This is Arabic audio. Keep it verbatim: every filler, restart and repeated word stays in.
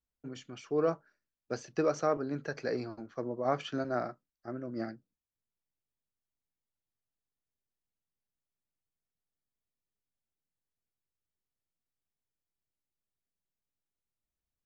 مش مشهورة، بس بتبقى صعب ان انت تلاقيهم، فما بعرفش ان انا اعملهم يعني.